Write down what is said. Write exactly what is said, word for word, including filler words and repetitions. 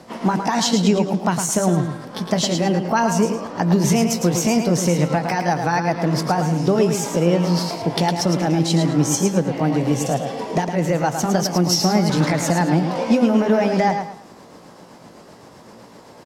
uma taxa de ocupação que está chegando quase a duzentos por cento, ou seja, para cada vaga temos quase dois presos, o que é absolutamente inadmissível do ponto de vista da preservação das condições de encarceramento, e o número ainda